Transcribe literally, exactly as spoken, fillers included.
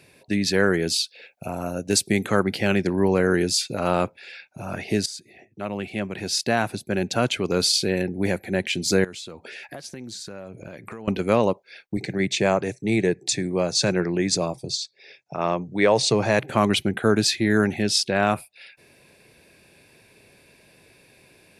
these areas, uh, this being Carbon County, the rural areas, uh, uh, his not only him, but his staff has been in touch with us, and we have connections there. So as things uh, grow and develop, we can reach out if needed to uh, Senator Lee's office. Um, we also had Congressman Curtis here and his staff.